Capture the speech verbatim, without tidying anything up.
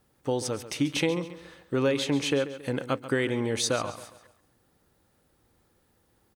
of teaching, relationship, and upgrading yourself.